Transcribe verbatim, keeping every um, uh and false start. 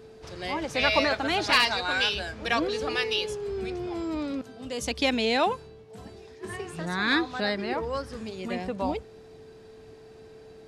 Né? Olha, você é, já comeu também? Já, já comi. Brócolis hum. romanês. Muito bom. Um desse aqui é meu. Que sensacional, já, já é meu? Mira. Muito bom. Muito